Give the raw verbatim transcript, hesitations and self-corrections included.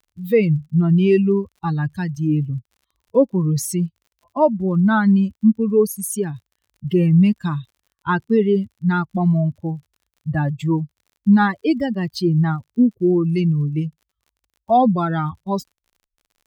Vane nọ n'elu alaka dị elu, o kwuru sị: “Ọ bụ naanị mkpụrụ osisi a ga-eme ka akpịrị na-akpọ m nkụ dajụọ, na ịgaghachi na ukwu ole na ole,” ọ gbara ọsọ.